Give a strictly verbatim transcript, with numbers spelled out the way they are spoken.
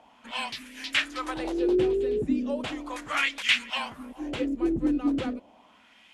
Revelation, they'll send C O two, come right you off. It's my friend, I'll grab